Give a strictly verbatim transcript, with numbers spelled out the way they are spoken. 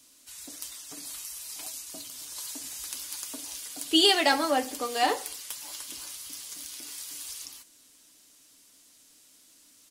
தீய விடாம வறுத்துக்கோங்க.